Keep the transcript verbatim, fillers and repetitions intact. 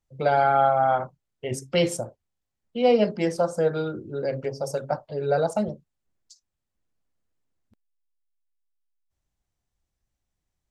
mezcla espesa. Y ahí empiezo a hacer, empiezo a hacer pas- la lasaña.